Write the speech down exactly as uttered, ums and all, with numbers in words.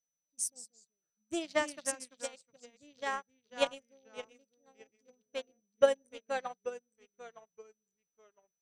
qui sont déjà sur un sujet, qui ont déjà les réseaux, les réseaux, qui ont fait les bonnes écoles en bonnes écoles en bonnes